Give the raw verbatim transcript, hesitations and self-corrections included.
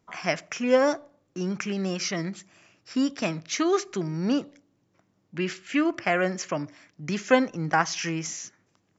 have clear inclinations, he can choose to meet with few parents from different industries